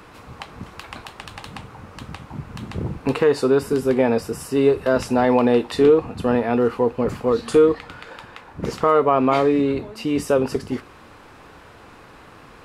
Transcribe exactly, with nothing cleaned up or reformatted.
Okay, so this is, again, it's the C S nine one eight two. It's running Android four point four two. It's powered by Mali T seven sixty.